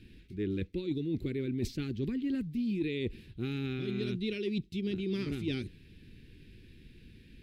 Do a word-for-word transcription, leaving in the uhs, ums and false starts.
Del, poi comunque arriva il messaggio, vagliela a dire a... vagliela a dire alle vittime di mafia. Bravo.